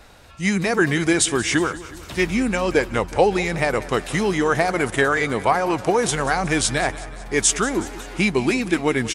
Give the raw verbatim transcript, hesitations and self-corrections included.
You never knew this for sure. Did you know that Napoleon had a peculiar habit of carrying a vial of poison around his neck? It's true. He believed it would ensure